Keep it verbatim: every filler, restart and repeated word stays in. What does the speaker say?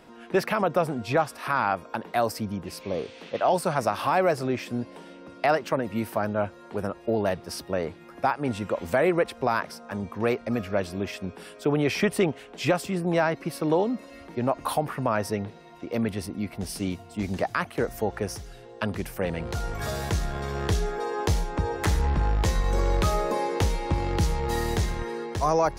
This camera doesn't just have an L C D display. It also has a high-resolution electronic viewfinder with an OLED display. That means you've got very rich blacks and great image resolution. So when you're shooting just using the eyepiece alone, you're not compromising the images that you can see, so you can get accurate focus and good framing. I like